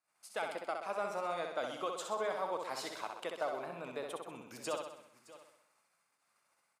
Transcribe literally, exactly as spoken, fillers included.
치지 않겠다, 파산 선언하겠다, 이거 철회하고 다시 갚겠다고는 했는데 조금 늦었